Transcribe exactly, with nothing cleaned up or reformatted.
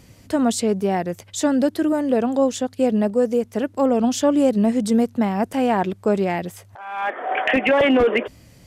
Tomaşa edýäris. Şonda turganlaryň gowşak ýerine göz ýetirip, olaryň şol ýerine hüjüm etmäge taýýarlyk görýäris. Hüjüm